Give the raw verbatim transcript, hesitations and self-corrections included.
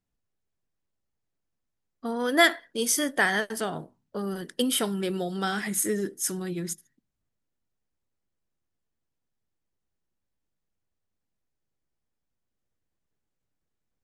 哦，那你是打那种呃英雄联盟吗？还是什么游戏？